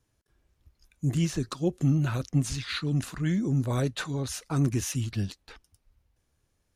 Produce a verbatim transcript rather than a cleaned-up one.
Diese Gruppen hatten sich schon früh um Whitehorse angesiedelt.